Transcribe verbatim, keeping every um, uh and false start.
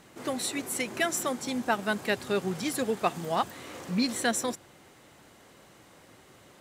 Ensuite, c'est quinze centimes par vingt-quatre heures ou dix euros par mois, mille cinq cents